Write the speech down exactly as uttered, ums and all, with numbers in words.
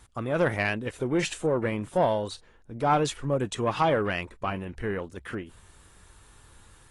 On the other hand, if the wished-for rain falls, the god is promoted to a higher rank by an imperial decree.